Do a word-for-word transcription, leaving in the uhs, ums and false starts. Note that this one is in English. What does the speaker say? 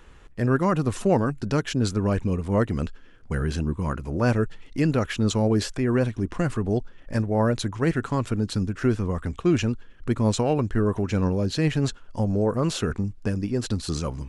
In regard to the former, deduction is the right mode of argument, whereas in regard to the latter, induction is always theoretically preferable and warrants a greater confidence in the truth of our conclusion because all empirical generalizations are more uncertain than the instances of them.